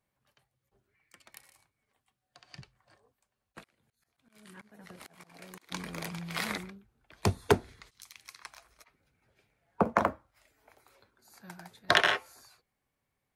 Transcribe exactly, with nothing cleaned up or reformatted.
So I just